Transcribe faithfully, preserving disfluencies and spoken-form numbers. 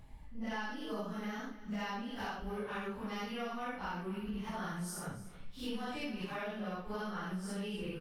দামী গহনা, দামী কাপোৰ আৰু সোণালী ৰঙৰ পাগুৰি পিন্ধা মানুহজন সিহঁতে বিহাৰত লগ পোৱা মানুহজনেই